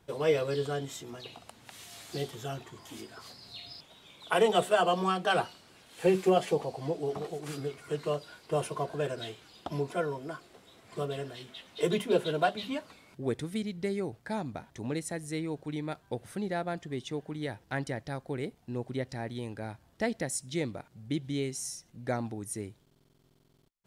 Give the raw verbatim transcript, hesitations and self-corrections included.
Omai yawereza ni simanyi. Nete zantu kira. Alinga fe abamwagala. Fetu asoka kumu fetu asoka kubera nayi. Mutalonna twabera nayi. Ebitu byafena babijja. Wetuviriddeyo Kamba tumulesazzeeyo okulima okufunira abantu b'ekyokulya anti ataakole n'okulya taalyenga. Titus Jemba, B B S Gambuze.